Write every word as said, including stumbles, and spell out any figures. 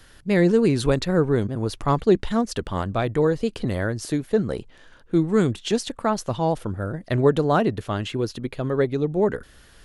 Mary Louise went to her room and was promptly pounced upon by Dorothy Kinnair and Sue Finley, who roomed just across the hall from her and were delighted to find she was to become a regular boarder.